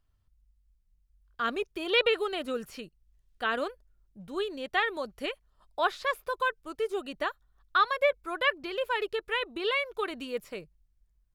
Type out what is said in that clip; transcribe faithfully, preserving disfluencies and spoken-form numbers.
আমি তেলেবেগুনে জ্বলছি, কারণ দুই নেতার মধ্যে অস্বাস্থ্যকর প্রতিযোগিতা আমাদের প্রোডাক্ট ডেলিভারিকে প্রায় বেলাইন করে দিয়েছে।